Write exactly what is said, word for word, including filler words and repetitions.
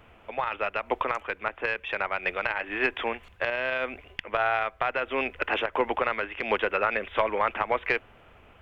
ما عرض ادب بکنم خدمت شنوندگان عزیزتون و بعد از اون تشکر بکنم از اینکه مجددا امسال با من تماس گرفت